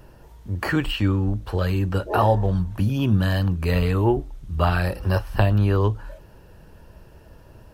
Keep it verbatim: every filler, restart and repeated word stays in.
Could you play the album Be Man Gale by Nathaniel